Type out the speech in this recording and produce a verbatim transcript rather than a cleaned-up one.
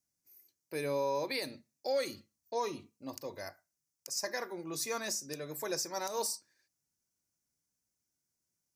Pero bien, hoy, hoy nos toca sacar conclusiones de lo que fue la semana dos.